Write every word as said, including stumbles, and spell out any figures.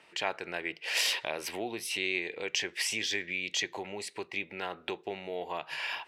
Чати навіть з вулиці, чи всі живі, чи комусь потрібна допомога.